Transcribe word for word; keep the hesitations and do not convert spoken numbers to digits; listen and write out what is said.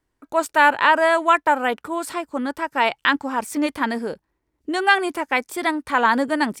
क'स्टार आरो वाटार राइडखौ सायख'नो थाखाय आंखौ हारसिङै थानो हो। नों आंनि थाखाय थिरांथा लानो गोनांथि!